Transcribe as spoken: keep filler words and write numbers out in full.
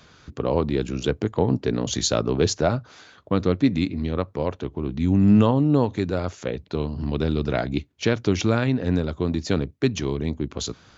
Prodi a Giuseppe Conte, non si sa dove sta. Quanto al P D, il mio rapporto è quello di un nonno che dà affetto, modello Draghi. Certo Schlein è nella condizione peggiore in cui possa